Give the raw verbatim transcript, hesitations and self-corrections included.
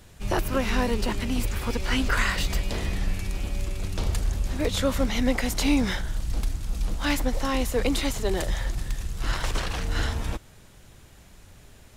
That's what I heard in Japanese before the plane crashed. The ritual from Himiko's tomb. Why is Matthias so interested in it?